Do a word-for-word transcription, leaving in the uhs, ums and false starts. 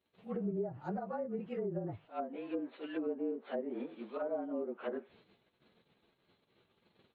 இல்லையா? அந்த அபாயம் இருக்கிறது தானே? நீங்கள் சொல்லுவது சரி. இவ்வாறான ஒரு கருத்து